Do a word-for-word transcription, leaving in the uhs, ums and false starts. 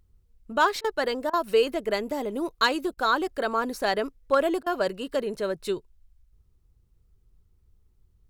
భాషాపరంగా వేద గ్రంథాలను ఐదు కాలక్రమానుసారం పొరలుగా వర్గీకరించవచ్చు.